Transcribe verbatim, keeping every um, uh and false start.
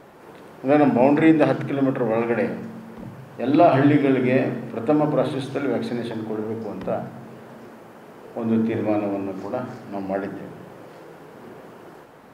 ಅಂದರೆ ನಮ್ಮ ಬೌಂಡ್ರಿಯಿಂದ ಹತ್ತು ಕಿಲೋಮೀಟ್ರ್ ಒಳಗಡೆ ಎಲ್ಲ ಹಳ್ಳಿಗಳಿಗೆ ಪ್ರಥಮ ಪ್ರಾಶಸ್ತ್ಯದಲ್ಲಿ ವ್ಯಾಕ್ಸಿನೇಷನ್ ಕೊಡಬೇಕು ಅಂತ ಒಂದು ತೀರ್ಮಾನವನ್ನು ಕೂಡ ನಾವು ಮಾಡಿದ್ದೇವೆ.